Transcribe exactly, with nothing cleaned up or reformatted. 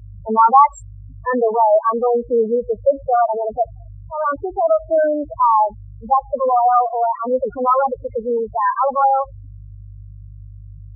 And while that's underway, I'm going to use the fish oil. I'm going to put around two tablespoons of vegetable oil, or I'm using canola because you use uh, olive oil.